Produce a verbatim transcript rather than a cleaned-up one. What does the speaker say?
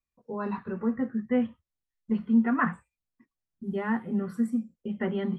o a las propuestas que a ustedes les tinca más. Ya no sé si estarían